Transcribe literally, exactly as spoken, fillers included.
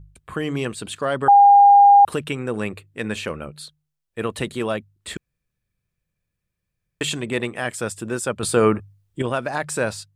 premium subscriber, clicking the link in the show notes. It'll take you like two. In addition to getting access to this episode, you'll have access